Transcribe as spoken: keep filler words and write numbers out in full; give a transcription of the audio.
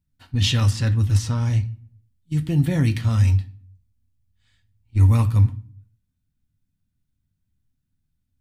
Michelle said with a sigh. You've been very kind. You're welcome.